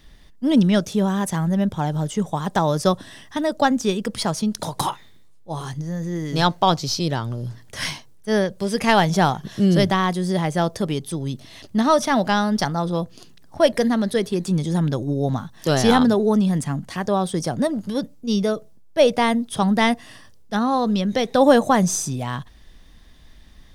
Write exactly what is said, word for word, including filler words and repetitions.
因为你没有踢的话，他常常在那边跑来跑去滑倒的时候，他那个关节一个不小心咵咵，哇，真的是你要抱起细狼了。对，这不是开玩笑、啊嗯、所以大家就是还是要特别注意。然后像我刚刚讲到说会跟他们最贴近的就是他们的窝嘛，对、啊，其实他们的窝你很长他都要睡觉，那比如你的被单床单然后棉被都会换洗啊，